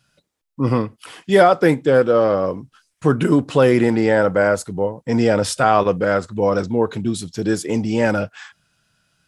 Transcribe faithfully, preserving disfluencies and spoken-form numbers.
Mm-hmm. Yeah, I think that um, Purdue played Indiana basketball, Indiana style of basketball that's more conducive to this Indiana